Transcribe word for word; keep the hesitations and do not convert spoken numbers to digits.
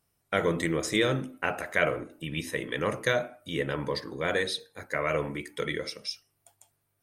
A continuación atacaron Ibiza y Menorca y en ambos lugares acabaron victoriosos.